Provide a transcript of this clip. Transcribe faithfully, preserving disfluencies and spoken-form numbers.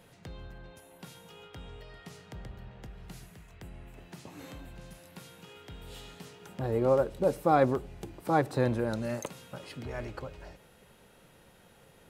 There you go, that's five, five turns around there. That should be adequate.